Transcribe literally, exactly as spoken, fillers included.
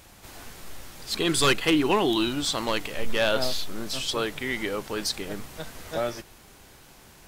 This game's like, hey, you want to lose? I'm like, I guess. And it's just like, here you go, play this game.